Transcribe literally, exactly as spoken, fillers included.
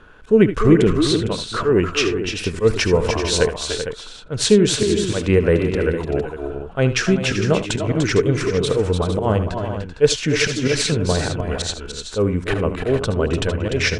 Fully prudence and not courage is the virtue of our sex. And seriously, my dear Lady Delacour, I entreat you not to use your influence over my mind, lest you should lessen my happiness, though you cannot alter my determination.